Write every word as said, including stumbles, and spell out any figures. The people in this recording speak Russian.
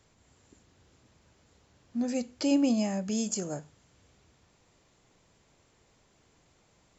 но ведь ты меня обидела